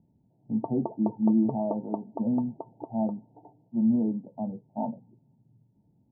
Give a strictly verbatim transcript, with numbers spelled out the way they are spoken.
In Tate's view, however, James had reneged on his promise.